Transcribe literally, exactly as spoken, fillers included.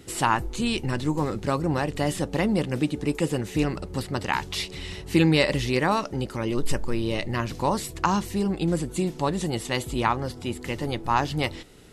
sati na drugom programu er te es-a premijerno biti prikazan film Posmatrači. Film je režirao Nikola Ljuca, koji je naš gost, a film ima za cilj podizanje svesti javnosti i skretanje pažnje